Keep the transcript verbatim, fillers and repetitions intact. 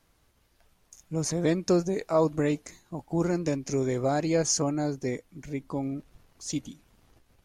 Los eventos de Outbreak ocurren dentro de varias zonas de Raccoon City.